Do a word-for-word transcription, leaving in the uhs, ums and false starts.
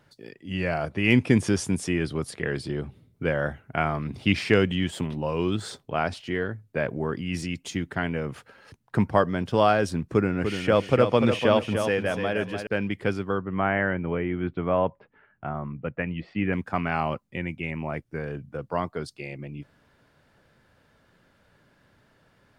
Yeah, the inconsistency is what scares you there. Um, he showed you some lows last year that were easy to kind of compartmentalize and put in a put shelf, in a put shelf, up on put the up shelf, on the and say and that might have just been because of Urban Meyer and the way he was developed. Um, but then you see them come out in a game like the the Broncos game, and you